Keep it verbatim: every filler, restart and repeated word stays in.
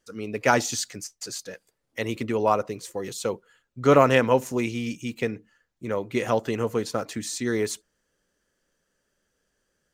I mean, the guy's just consistent, and he can do a lot of things for you. So good on him. Hopefully he he can, you know, get healthy, and hopefully it's not too serious.